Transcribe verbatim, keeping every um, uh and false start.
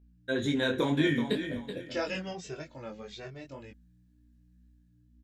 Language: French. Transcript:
Inattendu. Carrément, c'est vrai qu'on la voit jamais dans les